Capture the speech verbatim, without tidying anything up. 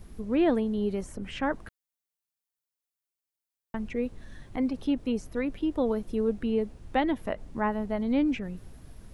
really need is some sharp country, and to keep these three people with you would be a benefit rather than an injury.